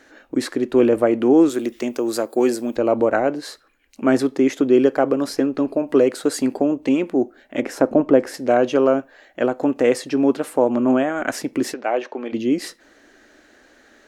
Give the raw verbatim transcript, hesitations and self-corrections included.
O escritor ele é vaidoso, ele tenta usar coisas muito elaboradas, mas o texto dele acaba não sendo tão complexo assim. Com o tempo, é que essa complexidade ela, ela acontece de uma outra forma. Não é a simplicidade, como ele diz,